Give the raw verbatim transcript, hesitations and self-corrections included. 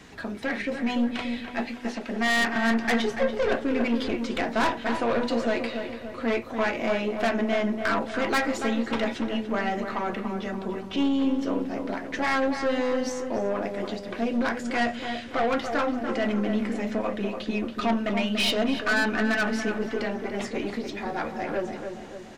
Come thrift with me. I picked this up in there, and I just think they look really really cute together. I thought it would just like create quite a feminine outfit. Like I say, you could definitely wear the cardigan jumper with jeans, or with like black trousers, or like a, just a plain black skirt, but I want to start with the denim mini because I thought it would be a cute combination, um, and then obviously with the denim mini skirt you could just pair that with like those